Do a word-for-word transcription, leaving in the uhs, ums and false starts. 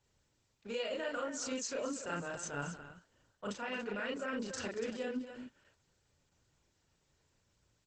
Wir erinnern uns, wie es für uns damals war und feiern gemeinsam die Tragödien